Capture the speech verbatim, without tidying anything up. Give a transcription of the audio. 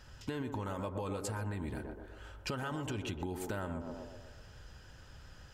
نمی کنم و بالاتر نمیرم، چون همونطوری که گفتم